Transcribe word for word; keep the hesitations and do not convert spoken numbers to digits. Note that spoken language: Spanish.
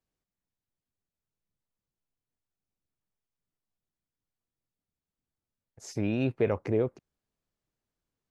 Sí, pero creo que